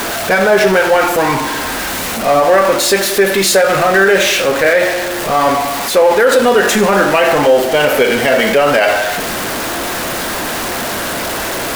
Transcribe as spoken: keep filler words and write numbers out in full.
That measurement went from, uh, we're up at six fifty, seven hundred-ish, okay? Um, so there's another two hundred micromoles benefit in having done that.